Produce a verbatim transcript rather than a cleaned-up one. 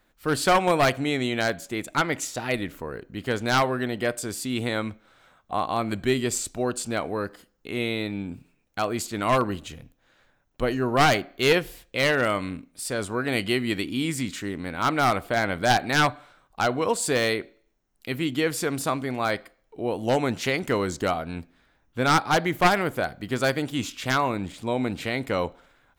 For someone like me in the United States, I'm excited for it because now we're going to get to see him uh, on the biggest sports network in, at least in our region. But you're right. If Arum says we're going to give you the easy treatment, I'm not a fan of that. Now, I will say, if he gives him something like what Lomachenko has gotten, then I, I'd be fine with that because I think he's challenged Lomachenko